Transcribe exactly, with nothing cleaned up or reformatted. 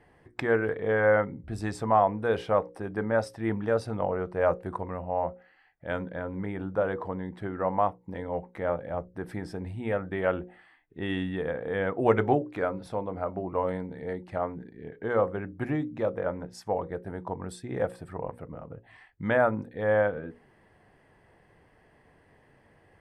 Eh, precis som Anders, att det mest rimliga scenariot är att vi kommer att ha en, en mildare konjunkturavmattning och att, att det finns en hel del i eh, orderboken som de här bolagen eh, kan eh, överbrygga den svagheten vi kommer att se efterfrågan framöver. Men eh,